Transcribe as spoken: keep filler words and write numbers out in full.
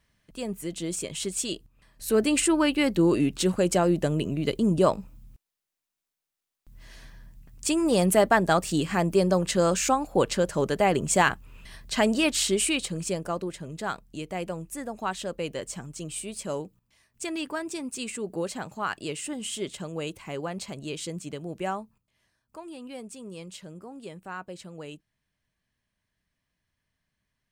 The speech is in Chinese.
电子纸显示器，锁定数位阅读与智慧教育等领域的应用。今年在半导体和电动车双火车头的带领下，产业持续呈现高度成长，也带动自动化设备的强劲需求。建立关键技术国产化也顺势成为台湾产业升级的目标。工研院近年成功研发被称为